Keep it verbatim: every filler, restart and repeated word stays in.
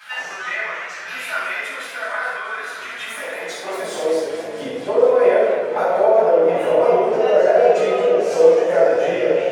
Diferentes profissões que toda manhã acordam e vão à luta para garantir a condição de cada dia.